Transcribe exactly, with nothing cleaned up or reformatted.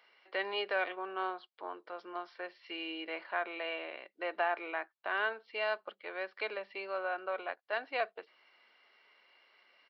He tenido algunos puntos, no sé si dejarle de dar lactancia, porque ves que le sigo dando lactancia, pues